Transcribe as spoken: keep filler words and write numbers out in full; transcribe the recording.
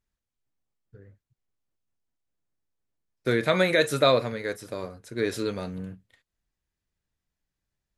对，对，他们应该知道的，他们应该知道的，这个也是蛮